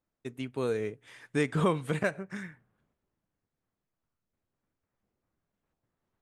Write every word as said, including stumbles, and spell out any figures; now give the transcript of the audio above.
¿Qué tipo de, de compra?